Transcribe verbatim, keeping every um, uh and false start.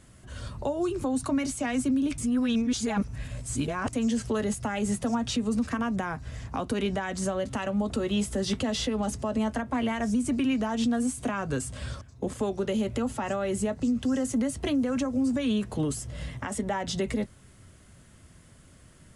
ou em voos comerciais e militares. Incêndios florestais estão ativos no Canadá. Autoridades alertaram motoristas de que as chamas podem atrapalhar a visibilidade nas estradas. O fogo derreteu faróis e a pintura se desprendeu de alguns veículos. A cidade decretou